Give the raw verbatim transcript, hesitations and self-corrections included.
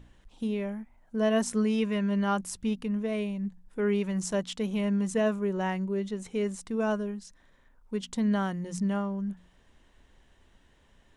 Here let us leave him and not speak in vain, for even such to him is every language as his to others, which to none is known.